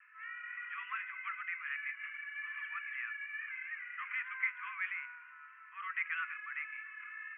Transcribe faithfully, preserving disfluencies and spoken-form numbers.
जो हमारी झोपड़पट्टी में रहेंगे उसको गोद लिया। नौकरी सुखी जो मिली वो रोटी खिलाकर पड़ेगी।